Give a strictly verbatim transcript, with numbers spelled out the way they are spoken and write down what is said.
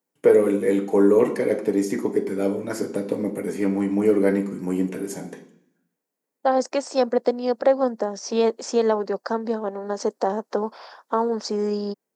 pero el, el color característico que te daba un acetato me parecía muy, muy orgánico y muy interesante. Sabes que siempre he tenido preguntas si, e- si el audio cambiaba en un acetato a un C D,